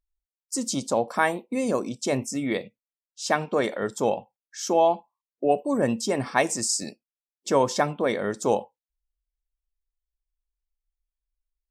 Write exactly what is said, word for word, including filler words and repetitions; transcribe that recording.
自己走开约有一箭之远，相对而坐，说我不忍见孩子死，就相对而坐。